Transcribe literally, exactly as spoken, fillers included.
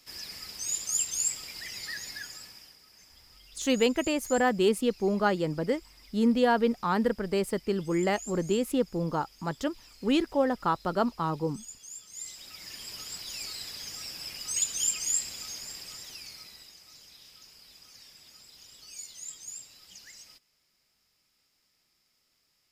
ஸ்ரீ வெங்கடேஸ்வரா தேசியப் பூங்கா என்பது இந்தியாவின் ஆந்திரப் பிரதேசத்தில் உள்ள ஒரு தேசியப் பூங்கா மற்றும் உயிர்க்கோள காப்பகம் ஆகும்.